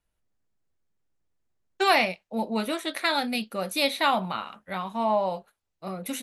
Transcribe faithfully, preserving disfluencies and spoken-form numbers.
对，我我就是看了那个介绍嘛，然后